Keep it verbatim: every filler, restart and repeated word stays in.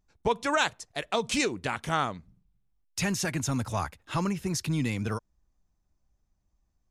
Book direct at L Q dot com. Ten seconds on the clock. How many things can you name that are